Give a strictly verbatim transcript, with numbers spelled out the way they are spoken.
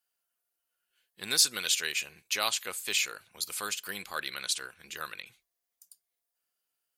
In this administration, Joschka Fischer was the first Green Party minister in Germany.